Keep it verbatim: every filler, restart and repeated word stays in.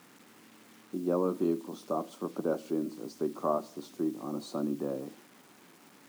The yellow vehicle stops for pedestrians as they cross the street on a sunny day.